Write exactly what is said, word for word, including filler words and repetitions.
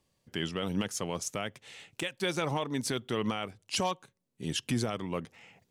hogy megszavazták, kétezer-harmincöttől már csak és kizárólag